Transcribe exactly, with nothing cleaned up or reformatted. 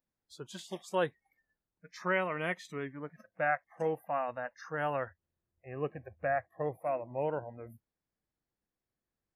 So it just looks like a trailer next to it. If you look at the back profile of that trailer and you look at the back profile of the motorhome, they're